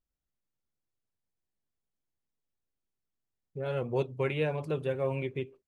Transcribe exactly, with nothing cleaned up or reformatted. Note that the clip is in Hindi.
यार बहुत बढ़िया मतलब जगह होंगी फिर।